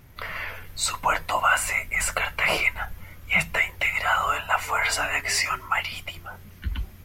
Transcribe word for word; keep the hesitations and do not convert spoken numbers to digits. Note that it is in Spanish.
Su puerto base es Cartagena y está integrado en la Fuerza de Acción Marítima.